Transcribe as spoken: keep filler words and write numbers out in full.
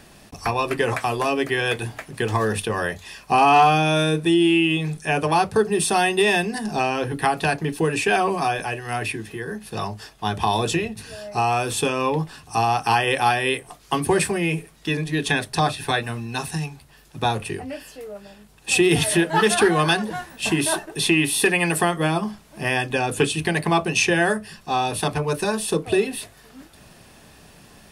I love a good. I love a good, a good horror story. Uh, the uh, the last person who signed in, uh, who contacted me for the show, I, I didn't realize you were here, so my apology. Uh, so uh, I I unfortunately didn't get a chance to talk to you, so I know nothing about you. A mystery woman. She's a mystery woman. She's she's sitting in the front row, and uh, so she's going to come up and share uh, something with us. So please.